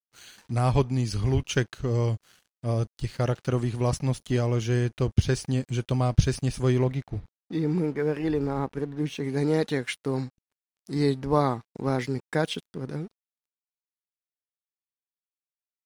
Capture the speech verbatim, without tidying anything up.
náhodný zhluček těch charakterových vlastností, ale že je to přesně, že to má přesně svoji logiku. И мы говорили на предыдущих занятиях, что есть два важных качества, да?